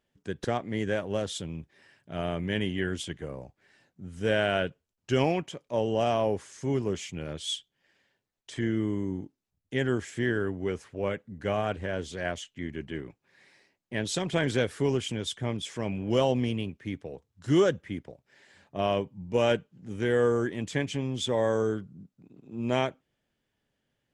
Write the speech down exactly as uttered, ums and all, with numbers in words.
that taught me that lesson uh, many years ago, that don't allow foolishness to interfere with what God has asked you to do. And sometimes that foolishness comes from well-meaning people, good people, uh, but their intentions are not